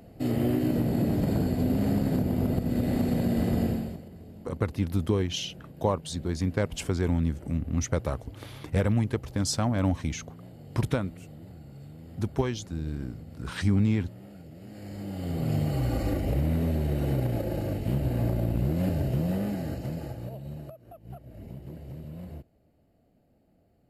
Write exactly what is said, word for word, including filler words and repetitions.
A partir de dois corpos e dois intérpretes, fazer um, um, um espetáculo. Era muita pretensão, era um risco. Portanto, depois de, de reunir